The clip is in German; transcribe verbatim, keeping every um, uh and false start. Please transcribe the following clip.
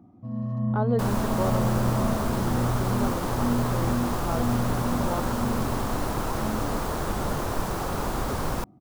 Alle diese Forderungen